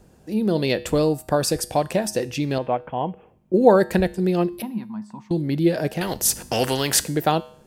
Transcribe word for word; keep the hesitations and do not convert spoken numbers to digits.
email me at twelve parsecs podcast at gmail dot com or connect with me on any of my social media accounts. All the links can be found